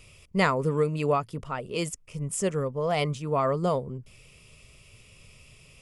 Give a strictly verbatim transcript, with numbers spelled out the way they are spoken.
Now, the room you occupy is considerable and you are alone.